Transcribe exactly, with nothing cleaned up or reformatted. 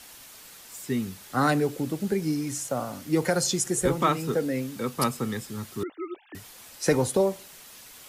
Sim. Ai, meu cu, tô com preguiça. E eu quero assistir Esqueceram eu de passo, Mim também. Eu passo a minha assinatura. Você gostou?